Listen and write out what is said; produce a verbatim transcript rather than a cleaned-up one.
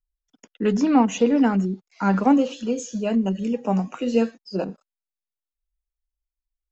Le dimanche et le lundi, un grand défilé sillonne la ville pendant plusieurs heures.